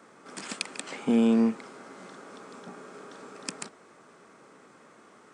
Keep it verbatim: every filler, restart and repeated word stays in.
ping